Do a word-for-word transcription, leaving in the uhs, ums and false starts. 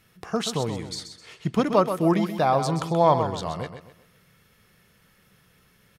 Personal use. He put about forty thousand kilometers on it.